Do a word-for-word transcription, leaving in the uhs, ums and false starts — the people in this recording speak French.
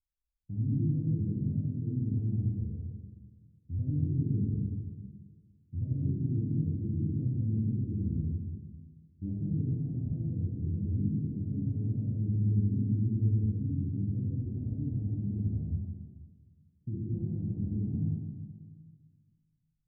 Un nouveau mode de voyage disponible en langue française. Valider pour le net. Valider pour le net est possible grâce à une pièce de valide. La photographe partage avec ses abonnés sur son compte arobase Amel Mo le lien du nouveau statut et conseils pour partir à l'aventure en page. C'est sans compte concurrence.